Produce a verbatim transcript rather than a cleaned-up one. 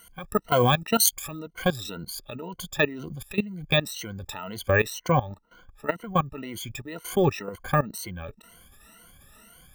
Apropos, I'm just from the President's, and ought to tell you that the feeling against you in the town is very strong, for everyone believes you to be a forger of currency notes.